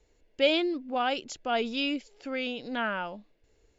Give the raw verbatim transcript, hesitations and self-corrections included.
Bin White by U three now.